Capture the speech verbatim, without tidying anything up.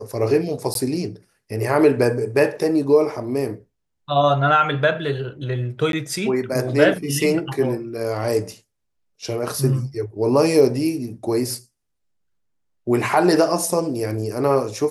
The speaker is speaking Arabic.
فراغين منفصلين، يعني هعمل باب, باب تاني جوه الحمام، اه، ان انا اعمل باب لل... للتويليت سيت ويبقى اتنين وباب في سينك للحمام. للعادي عشان اغسل امم. ايدي. والله دي كويس. والحل ده اصلا يعني انا